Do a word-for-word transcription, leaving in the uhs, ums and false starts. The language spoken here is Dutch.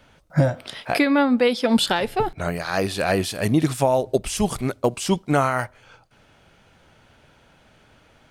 Ja. Kun je me een beetje omschrijven? Nou ja, hij is, hij is in ieder geval op zoek, op zoek naar